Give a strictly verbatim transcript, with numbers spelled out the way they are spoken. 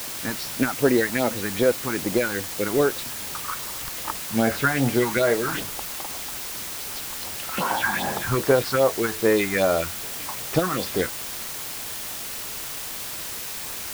It's not pretty right now because I just put it together, but it works. My friend Joe Guyver hooked us up with a uh, terminal strip.